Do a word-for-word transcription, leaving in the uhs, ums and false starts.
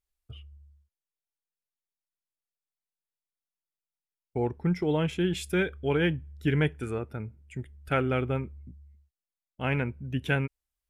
Korkunç olan şey işte oraya girmekti zaten. Çünkü tellerden aynen diken